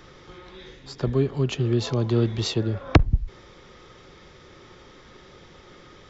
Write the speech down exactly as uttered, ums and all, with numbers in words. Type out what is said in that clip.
с тобой очень весело делать беседу